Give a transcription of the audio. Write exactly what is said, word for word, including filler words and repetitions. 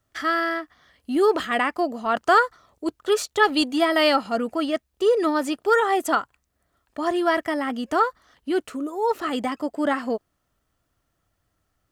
हा! यो भाडाको घर त उत्कृष्ट विद्यालयहरूको यति नजिक पो रहेछ। परिवारका लागि त यो ठुलो फाइदाको कुरा हो।